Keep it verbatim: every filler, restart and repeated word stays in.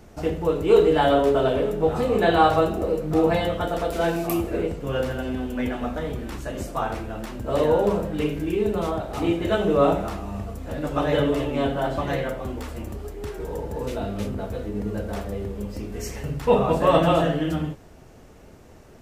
Basketball, yun, nilalaro talaga yun. Boxing, nilalaban mo. Buhay ang katapat lagi dito eh. Tulad na lang yung may namatay, sa sparring lang. Oo, lately yun. Lately lang, di ba? Napakahirap yung yata. Napakahirap ang boxing. Oo, lalo. Dapat hindi nila tatay yung C T scan po.